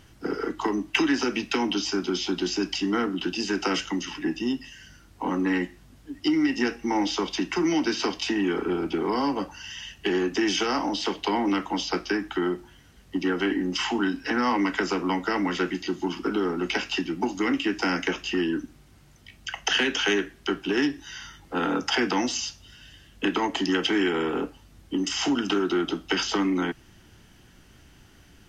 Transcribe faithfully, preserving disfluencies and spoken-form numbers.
Euh, comme tous les habitants de, ce, de, ce, de cet immeuble de dix étages, comme je vous l'ai dit, on est immédiatement sorti, tout le monde est sorti euh, dehors, et déjà en sortant, on a constaté que il y avait une foule énorme à Casablanca. Moi, j'habite le, le, le quartier de Bourgogne, qui est un quartier très, très peuplé, euh, très dense. Et donc, il y avait euh, une foule de, de, de personnes